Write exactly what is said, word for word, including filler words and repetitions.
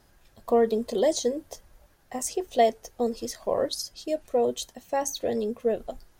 According to legend, as he fled on his horse, he approached a fast-running river.